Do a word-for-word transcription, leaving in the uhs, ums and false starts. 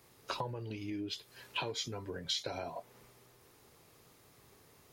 Commonly used house numbering style.